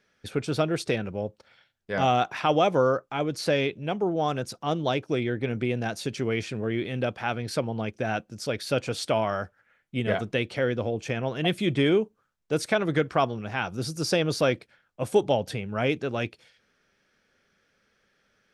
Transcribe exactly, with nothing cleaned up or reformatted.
which is understandable. Yeah. Uh, however, I would say, number one, it's unlikely you're going to be in that situation where you end up having someone like that that's like such a star, you know, yeah. that they carry the whole channel. And if you do, that's kind of a good problem to have. This is the same as like a football team, right? That like